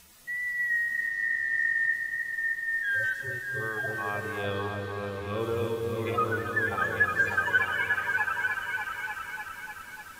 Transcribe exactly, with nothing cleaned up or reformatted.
Audio.